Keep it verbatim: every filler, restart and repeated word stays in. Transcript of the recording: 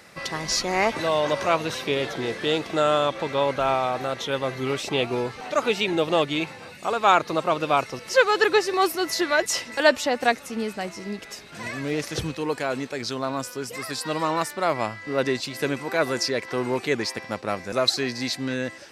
Czasie. No naprawdę świetnie, piękna pogoda, na drzewach dużo śniegu, trochę zimno w nogi, ale warto, naprawdę warto. Trzeba tylko się mocno trzymać. Lepszej atrakcji nie znajdzie nikt. My jesteśmy tu lokalni, także dla nas to jest dosyć normalna sprawa. Dla dzieci chcemy pokazać, jak to było kiedyś tak naprawdę. Zawsze jeździliśmy